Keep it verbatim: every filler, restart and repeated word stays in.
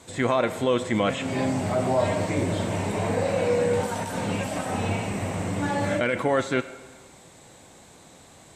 It's too hot, it flows too much. And of course, there's